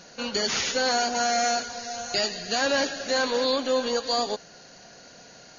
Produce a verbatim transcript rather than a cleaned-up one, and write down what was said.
دَسَّاهَا كَذَّبَتْ ثَمُودُ بِطَغْوَاهَا